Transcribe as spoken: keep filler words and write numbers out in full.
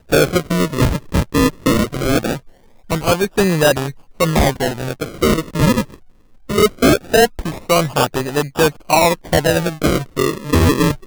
um, everything ready for Marvel, and if it's all too strong happy that they just all together